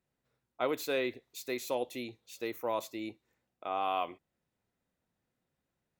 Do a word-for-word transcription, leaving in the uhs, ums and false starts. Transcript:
I would say stay salty, stay frosty. Um,